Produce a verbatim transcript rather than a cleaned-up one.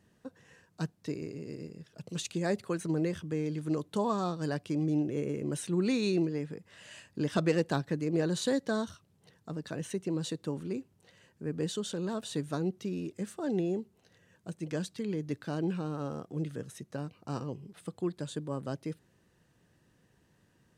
את, את משקיעה את כל זמנך בלבנות תואר, להקים מין מסלולים, לחבר את האקדמיה לשטח, אבל כאן עשיתי מה שטוב לי, ובאיזשהו שלב שהבנתי איפה אני, אז ניגשתי לדקן האוניברסיטה, הפקולטה שבו עבדתי.